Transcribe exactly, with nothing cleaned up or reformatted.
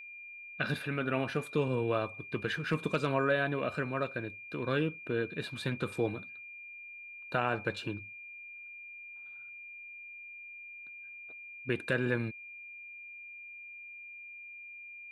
اخر فيلم دراما شفته هو كنت بشوف شفته كذا مره يعني، واخر مره كانت قريب، آه، اسمه سنت اوف وومن بتاع الباتشينو. بيتكلم